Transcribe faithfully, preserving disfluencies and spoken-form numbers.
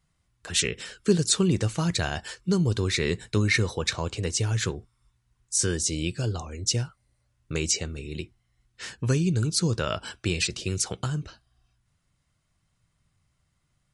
可是为了村里的发展，那么多人都热火朝天的加入，自己一个老人家没钱没力，唯一能做的便是听从安排。